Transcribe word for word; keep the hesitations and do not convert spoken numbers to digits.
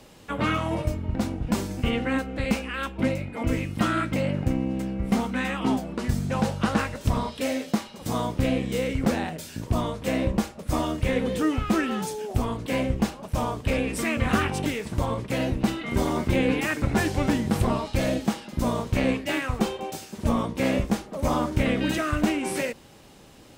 Everything I pick gonna be funky from now on. You know I like it funky, funky, yeah you right. Funky, funky with Drew Brees. Funky, funky, Sammy Hotchkiss. Funky, funky, and the Maple Leaf. Funky, funky down. Funky, funky with John Lee said.